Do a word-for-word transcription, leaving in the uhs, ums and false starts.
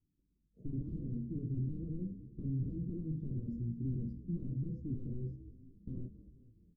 Jurado y epílogo tendrán que lanzar las intrigas y adversidades para